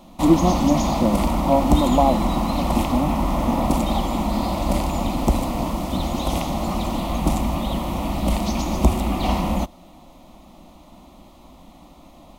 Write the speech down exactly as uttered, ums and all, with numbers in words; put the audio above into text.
It is not necessary to call him a liar to protect his own.